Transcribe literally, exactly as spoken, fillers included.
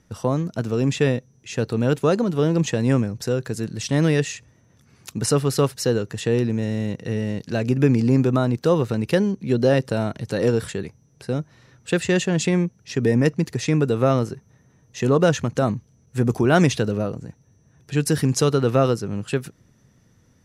נכון? הדברים ש, שאת אומרת, ואולי גם הדברים גם שאני אומר, בסדר? כזה, לשנינו יש, בסוף בסוף, בסדר, קשה לי אה, להגיד במילים במה אני טוב, אבל אני כן יודע את, ה, את הערך שלי, בסדר? אני חושב שיש אנשים שבאמת מתקשים בדבר הזה, שלא באשמתם, ובכולם יש את הדבר הזה. פשוט צריך למצוא את הדבר הזה, ואני חושב,